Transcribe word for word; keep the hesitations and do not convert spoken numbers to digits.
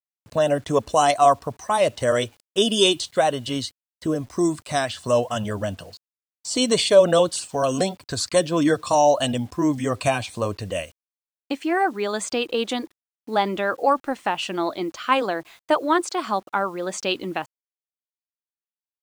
planner to apply our proprietary eighty-eight strategies to improve cash flow on your rentals. See the show notes for a link to schedule your call and improve your cash flow today. If you're a real estate agent, lender, or professional in Tyler that wants to help our real estate investors